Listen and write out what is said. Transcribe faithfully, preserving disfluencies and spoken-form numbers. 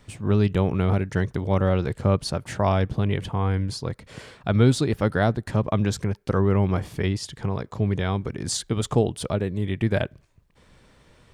Just really don't know how to drink the water out of the cups. I've tried plenty of times. Like I mostly, if I grab the cup, I'm just going to throw it on my face to kind of like cool me down, but it's, it was cold, so I didn't need to do that.